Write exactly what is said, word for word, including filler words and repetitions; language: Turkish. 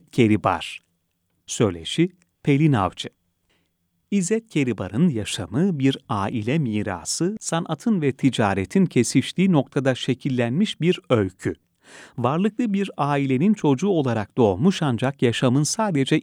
Keribar. Söyleşi Pelin Avcı. İzzet Keribar'ın yaşamı bir aile mirası, sanatın ve ticaretin kesiştiği noktada şekillenmiş bir öykü. Varlıklı bir ailenin çocuğu olarak doğmuş ancak yaşamın sadece